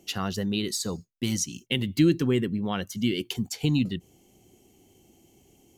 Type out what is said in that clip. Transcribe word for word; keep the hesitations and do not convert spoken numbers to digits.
challenge that made it so busy. And to do it the way that we wanted to do, it continued to